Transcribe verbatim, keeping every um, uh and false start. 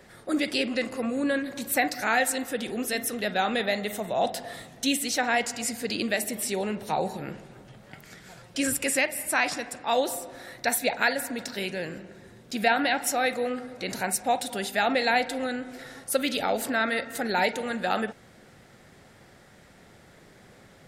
Und wir geben den Kommunen, die zentral sind für die Umsetzung der Wärmewende vor Ort, die Sicherheit, die sie für die Investitionen brauchen. Dieses Gesetz zeichnet aus, dass wir alles mitregeln: die Wärmeerzeugung, den Transport durch Wärmeleitungen sowie die Aufnahme von Leitungen Wärme